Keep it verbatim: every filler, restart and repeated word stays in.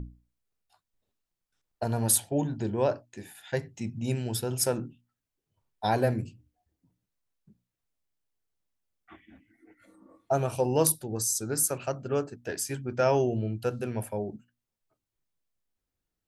انا مسحول دلوقتي في حتة دين مسلسل عالمي. انا خلصته بس لسه لحد دلوقتي التأثير بتاعه ممتد المفعول.